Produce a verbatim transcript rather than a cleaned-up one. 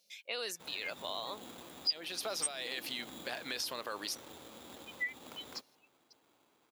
It was beautiful. And we should specify if you missed one of our recent